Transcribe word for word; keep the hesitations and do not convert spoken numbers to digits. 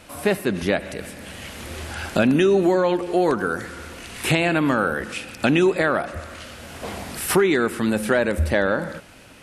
Fifth objective, a new world order can emerge, a new era, freer from the threat of terror,